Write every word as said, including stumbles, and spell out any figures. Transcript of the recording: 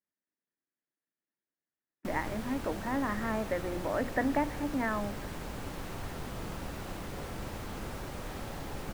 Dạ em thấy cũng khá là hay, tại vì mỗi tính cách khác nhau.